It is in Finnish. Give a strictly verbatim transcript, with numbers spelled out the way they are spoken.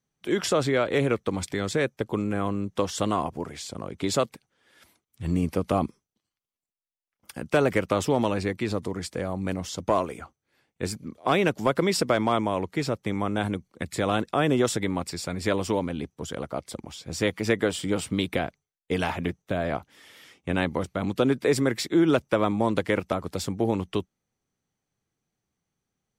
yksi asia ehdottomasti on se, että kun ne on tuossa naapurissa noi kisat, niin tota, tällä kertaa suomalaisia kisaturisteja on menossa paljon. Ja sit aina, kun vaikka missä päin maailmaa on ollut kisat, niin mä oon nähnyt, että siellä aina jossakin matsissa, niin siellä on Suomen lippu siellä katsomossa. Ja se, sekös jos mikä elähdyttää ja, ja näin poispäin. Mutta nyt esimerkiksi yllättävän monta kertaa, kun tässä on puhunut